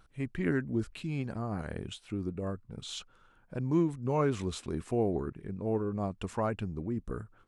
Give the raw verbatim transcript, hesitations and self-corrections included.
He peered with keen eyes through the darkness, and moved noiselessly forward in order not to frighten the weeper,